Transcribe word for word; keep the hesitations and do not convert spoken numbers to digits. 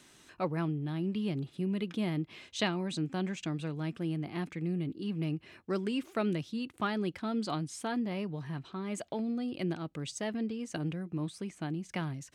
Around ninety and humid again. Showers and thunderstorms are likely in the afternoon and evening. Relief from the heat finally comes on Sunday. We'll have highs only in the upper seventies under mostly sunny skies.